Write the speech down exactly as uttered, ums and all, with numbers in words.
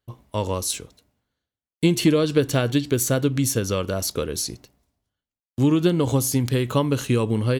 آغاز شد. این تیراژ به تدریج به صد و بیست هزار دستگاه رسید. ورود نخستین پیکان به خیابون‌های